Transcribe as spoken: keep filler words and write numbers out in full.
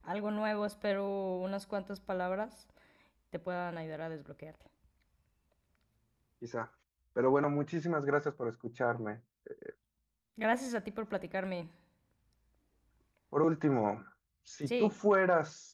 algo nuevo, espero unas cuantas palabras te puedan ayudar a desbloquearte. Quizá. Pero bueno, muchísimas gracias por escucharme. Gracias a ti por platicarme. Por último, si sí. tú fueras